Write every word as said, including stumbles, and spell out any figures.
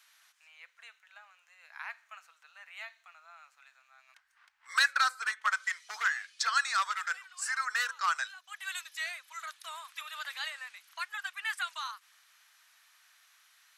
நீ எப்படி எப்படிலாம் வந்து ஆக்ட் பண்ண சொல்றதுல ரியாக்ட் பண்ண தான் சொல்லி தந்தாங்க. மெட்ராஸ் திரைப்படத்தின் புகழ் ஜானி அவருடன் சிறு நேர்காணல். போட்டி விழுந்துச்சு, ஃபுல் ரத்தம், திமுதி வந்த காலி இல்லன்னு பட்னோட பின்னே சாம்பா.